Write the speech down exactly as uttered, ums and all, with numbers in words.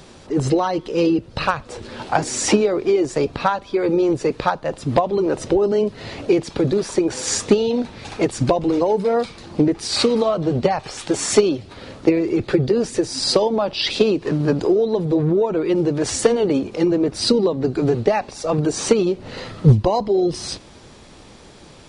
is like a pot. A seer is a pot. Here it means a pot that's bubbling, that's boiling. It's producing steam. It's bubbling over. Mitsula, the depths, the sea. There, it produces so much heat that all of the water in the vicinity, in the Mitsula, the, the depths of the sea, bubbles